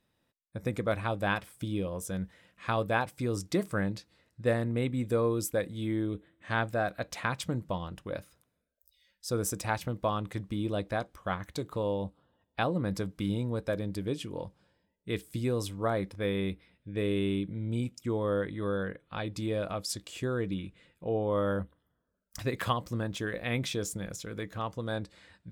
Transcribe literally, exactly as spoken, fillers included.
And think about how that feels and how that feels different than maybe those that you have that attachment bond with. So this attachment bond could be like that practical element of being with that individual. It feels right. They they meet your your idea of security, or they complement your anxiousness, or they complement